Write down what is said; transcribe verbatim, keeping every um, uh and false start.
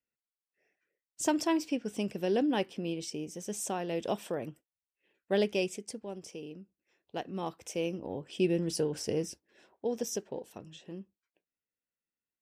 Sometimes people think of alumni communities as a siloed offering, relegated to one team, like marketing or human resources, or the support function.